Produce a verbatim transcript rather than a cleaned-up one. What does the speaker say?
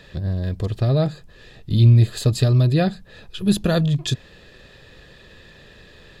portalach i innych social mediach, żeby sprawdzić, czy